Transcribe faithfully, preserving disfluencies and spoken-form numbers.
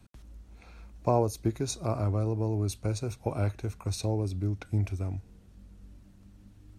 Powered speakers are available with passive or active crossovers built into them.